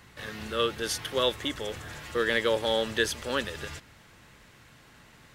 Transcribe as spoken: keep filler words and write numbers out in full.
And those, there's twelve people who are going to go home disappointed.